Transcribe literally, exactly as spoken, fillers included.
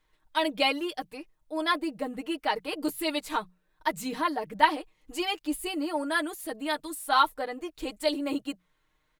ਅਣਗਹਿਲੀ ਅਤੇ ਉਨ੍ਹਾਂ ਦੀ ਗੰਦਗੀ ਕਰਕੇ ਗੁੱਸੇ ਵਿੱਚ ਹਾਂ। ਅਜਿਹਾ ਲੱਗਦਾ ਹੈ ਜਿਵੇਂ ਕਿਸੇ ਨੇ ਉਨ੍ਹਾਂ ਨੂੰ ਸਦੀਆਂ ਤੋਂ ਸਾਫ਼ ਕਰਨ ਦੀ ਖੇਚੱਲ ਹੀ ਨਹੀਂ ਕੀਤੀ।